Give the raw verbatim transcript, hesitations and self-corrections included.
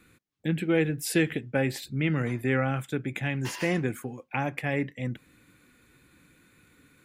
Integrated circuit-based memory thereafter became the standard for arcade and